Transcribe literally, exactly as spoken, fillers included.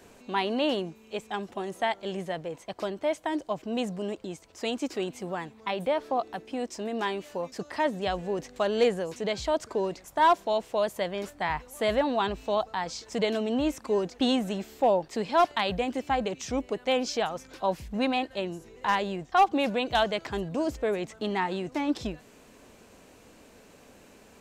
My name is Amponsa Elizabeth, a contestant of Miss Bunu East twenty twenty-one. I therefore appeal to me mindful to cast their vote for Lizzo to the short code star four four seven star seven one four hash to the nominees code P Z four to help identify the true potentials of women and our youth. Help me bring out the can-do spirit in our youth. Thank you.